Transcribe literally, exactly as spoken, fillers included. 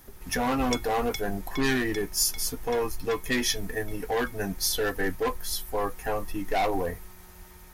John O'Donovan queried its supposed location in the Ordnance Survey books for County Galway.